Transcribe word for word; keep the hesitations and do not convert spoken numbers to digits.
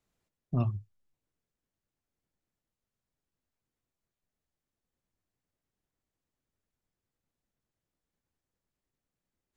Ờ.